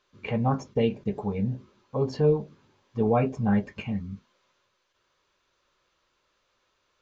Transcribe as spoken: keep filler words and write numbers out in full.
cannot take the queen, although the white knight can.